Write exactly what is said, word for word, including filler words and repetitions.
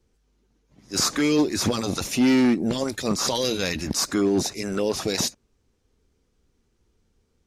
The school is one of the few non-consolidated schools in Northwest